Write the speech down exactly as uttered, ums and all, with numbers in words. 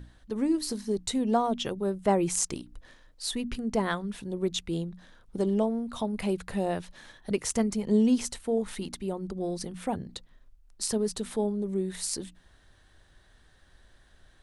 The roofs of the two larger were very steep, sweeping down from the ridge beam with a long concave curve and extending at least four feet beyond the walls in front, so as to form the roofs of